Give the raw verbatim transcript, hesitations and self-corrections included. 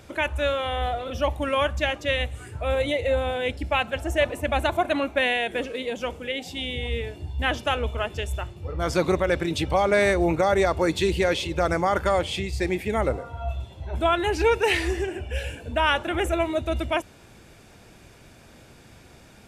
jucat uh, jocul lor, ceea ce uh, e, uh, echipa adversă se, se baza foarte mult pe, pe jocul ei și ne-a ajutat lucrul acesta. Urmează grupele principale, Ungaria, apoi Cehia și Danemarca și semifinalele. Doamne ajută! Da, trebuie să luăm totul pe